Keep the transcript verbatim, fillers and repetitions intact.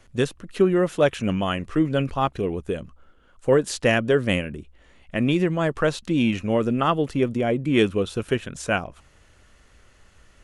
This peculiar affliction of mine proved unpopular with them, for it stabbed their vanity, and neither my prestige nor the novelty of the ideas was sufficient salve.